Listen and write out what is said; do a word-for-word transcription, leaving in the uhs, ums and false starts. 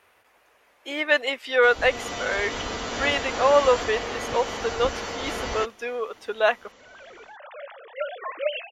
Even if you're an expert, reading all of it is often not feasible due to lack of